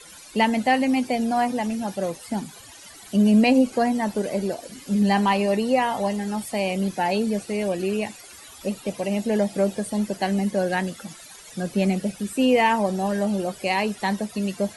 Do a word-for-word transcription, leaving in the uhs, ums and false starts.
lamentablemente no es la misma producción. En México es natural, la mayoría, bueno, no sé, en mi país, yo soy de Bolivia, este, por ejemplo, los productos son totalmente orgánicos, no tienen pesticidas o no los, los que hay, tantos químicos